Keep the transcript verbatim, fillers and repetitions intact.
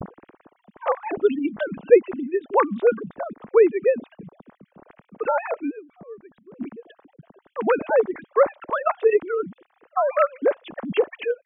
How I believe that Satan in his one servant has weighed against me. But I have no power of explaining it. When I've expressed my utter ignorance, I'm left to conjecture.